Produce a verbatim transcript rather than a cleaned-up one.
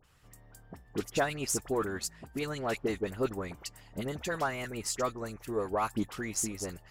With Chinese supporters feeling like they've been hoodwinked, and Inter Miami struggling through a rocky preseason,